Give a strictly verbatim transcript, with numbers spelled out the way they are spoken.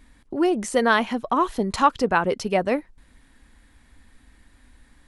Wiggs and I have often talked about it together.